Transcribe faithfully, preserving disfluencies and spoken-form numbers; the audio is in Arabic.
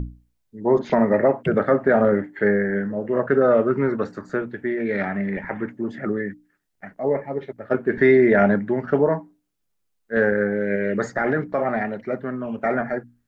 بص انا جربت دخلت يعني في موضوع كده بيزنس، بس خسرت فيه يعني حبة فلوس حلوين. يعني اول حاجة دخلت فيه يعني بدون خبرة. آه، بس اتعلمت طبعا، يعني طلعت منه متعلم حاجات